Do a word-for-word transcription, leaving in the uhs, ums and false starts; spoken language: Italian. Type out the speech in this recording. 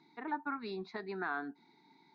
Per la provincia di Manta.